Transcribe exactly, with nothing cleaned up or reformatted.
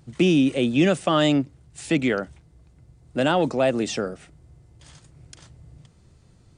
be a unifying figure, then I will gladly serve.